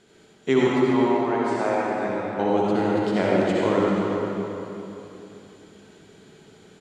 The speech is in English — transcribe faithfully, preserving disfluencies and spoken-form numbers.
It was no more exciting than overturned carriage or a